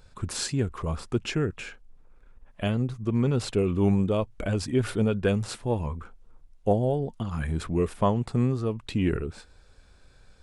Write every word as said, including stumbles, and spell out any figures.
could see across the church, and the minister loomed up as if in a dense fog. All eyes were fountains of tears.